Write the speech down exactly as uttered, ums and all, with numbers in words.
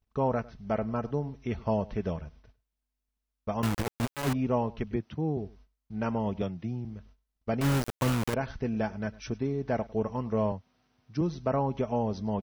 گارت بر مردم احاطه دارد و آن رعنایی را که به تو نمایاندیم و نیز آن درخت لعنت شده در قرآن را جز برای آزمایش